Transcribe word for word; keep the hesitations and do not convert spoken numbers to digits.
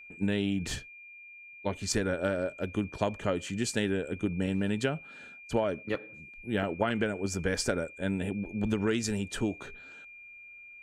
need, like you said, a, a good club coach. You just need a, a good man manager. That's why, yep. you know, Wayne Bennett was the best at it. And he, the reason he took